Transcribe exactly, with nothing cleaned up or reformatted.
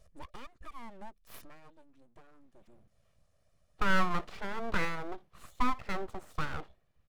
The Emperor looked smilingly down the room. I came down, stuck on to say,